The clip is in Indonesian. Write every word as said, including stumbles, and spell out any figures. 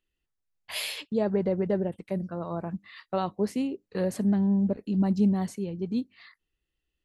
Ya beda-beda berarti kan kalau orang. Kalau aku sih eh, seneng berimajinasi ya. Jadi